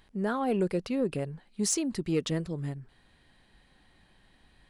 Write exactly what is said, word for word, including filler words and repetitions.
Now I look at you again. You seem to be a gentleman.